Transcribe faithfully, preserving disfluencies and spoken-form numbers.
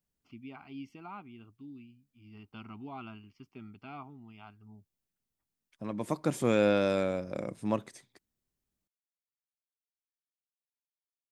تبيع اي سلعة بياخدوه يدربوه على السيستم بتاعهم ويعلموه. انا بفكر في في ماركتينج.